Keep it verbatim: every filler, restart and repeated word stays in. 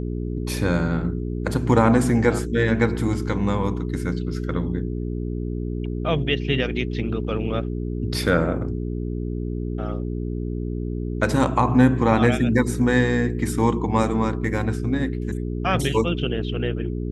अच्छा। अच्छा, पुराने सिंगर्स हाँ, में अगर चूज करना हो तो किसे चूज करोगे? ऑब्वियसली जगजीत सिंह को करूंगा। अच्छा। हाँ। अच्छा, आपने पुराने और अगर, सिंगर्स में किशोर कुमार उमार के गाने सुने हैं कि हाँ किशोर? बिल्कुल सुने सुने बिल्कुल।